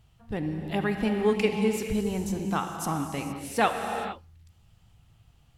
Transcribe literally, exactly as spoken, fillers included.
and everything, we'll get his opinions and thoughts on things. So,